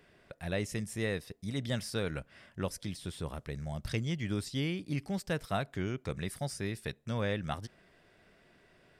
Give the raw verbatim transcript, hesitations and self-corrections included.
À la S N C F, il est bien le seul. Lorsqu'il se sera pleinement imprégné du dossier, il constatera que, comme les Français fêtent Noël mardi,